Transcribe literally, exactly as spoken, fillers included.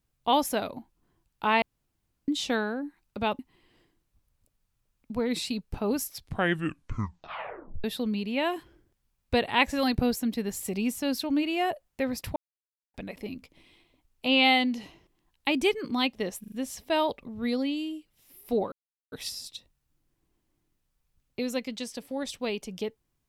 Also, I'm unsure about where she posts private social media, but accidentally posts them to the city's social media. There was twice happened, I think. And I didn't like this. This felt really forced. It was like a, just a forced way to get